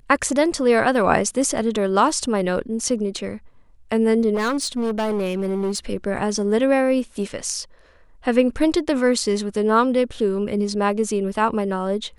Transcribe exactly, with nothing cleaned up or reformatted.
Accidentally or otherwise, this editor lost my note and signature, and then denounced me by name in a newspaper as a literary thiefess. Having printed the verses with a nom de plume in his magazine without my knowledge,